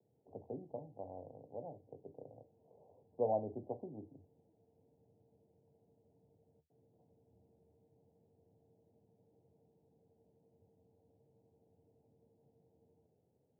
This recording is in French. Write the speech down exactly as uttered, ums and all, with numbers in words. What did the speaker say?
très très vite. Hein. Enfin, voilà, ça peut, être, euh, ça peut avoir un effet de surprise aussi.